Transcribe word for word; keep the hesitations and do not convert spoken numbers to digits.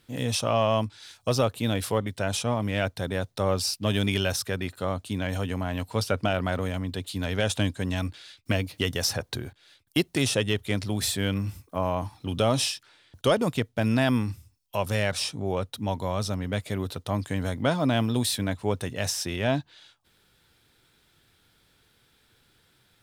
és a, az a kínai fordítása, ami elterjedt, az nagyon illeszkedik a kínai hagyományokhoz, tehát már-már olyan, mint egy kínai vers, nagyon könnyen megjegyezhető. Itt is egyébként Lu Xun a ludas. Tulajdonképpen nem a vers volt maga az, ami bekerült a tankönyvekbe, hanem Lu Xunnek volt egy esszéje,